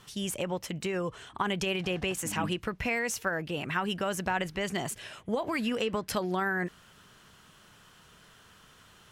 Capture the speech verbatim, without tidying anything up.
he's able to do on a day-to-day basis, how he prepares for a game, how he goes about his business. What were you able to learn?